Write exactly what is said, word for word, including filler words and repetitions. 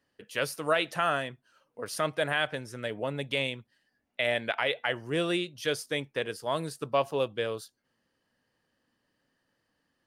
at just the right time, or something happens and they won the game. And I, I really just think that as long as the Buffalo Bills